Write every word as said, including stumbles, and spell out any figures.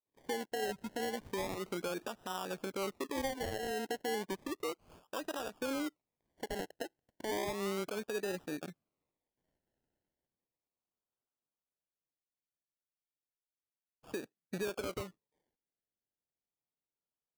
Centro de su generación, centro del pasado, centro del futuro, entonces disfrutes a esta relación que conecte con, con esto que te deseo. Sí, yo creo que